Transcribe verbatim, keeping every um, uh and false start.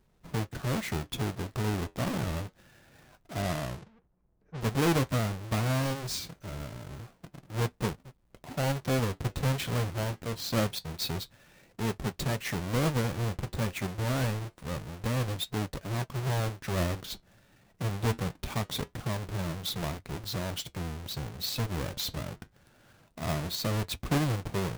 precursor to the glutathione. Uh, the glutathione binds uh, with the harmful or potentially harmful substances. It protects your liver and it protects your brain from damage due to alcohol, drugs, and different toxic compounds like exhaust fumes and cigarette smoke. Uh, so it's pretty important.